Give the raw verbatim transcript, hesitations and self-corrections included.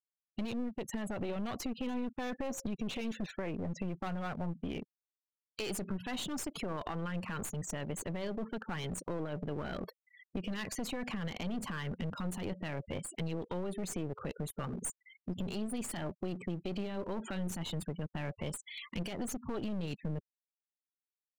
And even if it turns out that you're not too keen on your therapist, you can change for free until you find the right one for you. It is a professional, secure online counselling service available for clients all over the world. You can access your account at any time and contact your therapist, and you will always receive a quick response. You can easily set up weekly video or phone sessions with your therapist and get the support you need from the